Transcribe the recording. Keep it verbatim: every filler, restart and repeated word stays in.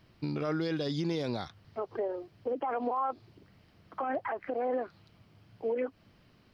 ralwela yine nga okay eta mo ko asrela we